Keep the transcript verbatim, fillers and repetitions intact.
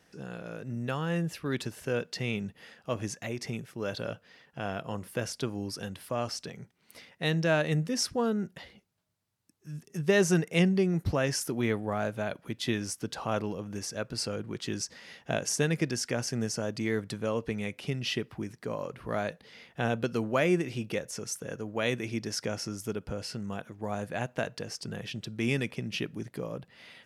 uh, nine through to thirteen of his eighteenth letter uh, on festivals and fasting. And uh, in this one, there's an ending place that we arrive at, which is the title of this episode, which is uh, Seneca discussing this idea of developing a kinship with God, right? Uh, but the way that he gets us there, the way that he discusses that a person might arrive at that destination to be in a kinship with God,